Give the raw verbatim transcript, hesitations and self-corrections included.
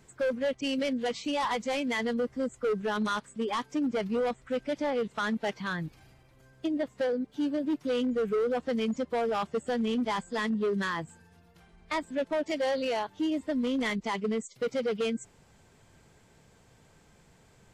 Cobra team in Russia. Ajay Nanamuthu's Cobra marks the acting debut of cricketer Irfan Pathan. In the film, he will be playing the role of an Interpol officer named Aslan Yilmaz. As reported earlier, he is the main antagonist pitted against